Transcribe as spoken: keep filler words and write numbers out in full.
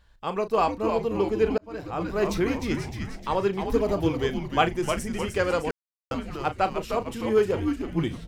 আমরা তো আপনার মতন লোকেদের ব্যাপারে হাল প্রায় ছেড়ে দিয়েছি। আমাদের মিথ্যে কথা বলবেন, বাড়িতে সিসিটিভি ক্যামেরা আর তারপর সব চুরি হয়ে যাবে। পুলিশ